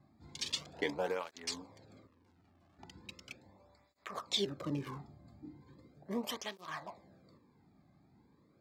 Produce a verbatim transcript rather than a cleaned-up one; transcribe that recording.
Quelle valeur aviez-vous? Pour qui vous prenez-vous? Vous me faites la morale.